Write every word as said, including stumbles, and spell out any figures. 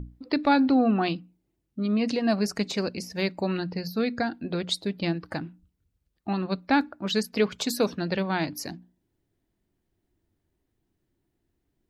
Ты подумай!» Немедленно выскочила из своей комнаты Зойка, дочь-студентка. «Он вот так уже с трех часов надрывается».